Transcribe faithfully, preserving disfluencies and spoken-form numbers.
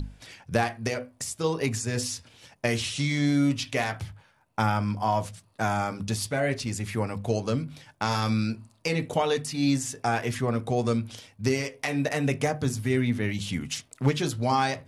that there still exists a huge gap um, of um, disparities, if you want to call them, um, inequalities, uh, if you want to call them, there, and and the gap is very, very huge, which is why